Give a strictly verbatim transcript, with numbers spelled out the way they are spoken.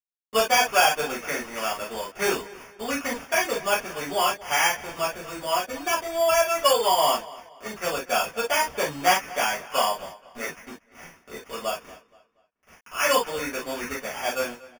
But that's rapidly changing around the globe, too. But we can spend as much as we want, tax as much as we want, and nothing will ever go wrong until it does. But that's the next guy's problem, if we're lucky. I don't believe that when we get to heaven,